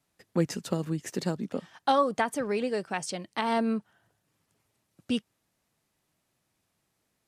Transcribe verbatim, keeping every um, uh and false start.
wait till twelve weeks to tell people? Oh, that's a really good question. Um, be-